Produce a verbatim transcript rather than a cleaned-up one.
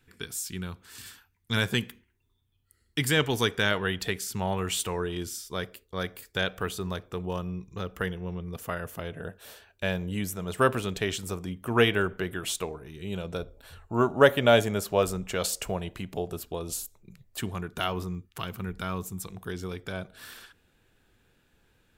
this, you know? And I think examples like that, where you take smaller stories like like that person, like the one uh, pregnant woman, the firefighter, and use them as representations of the greater, bigger story. You know, that re- recognizing this wasn't just twenty people, this was two hundred thousand, five hundred thousand, something crazy like that.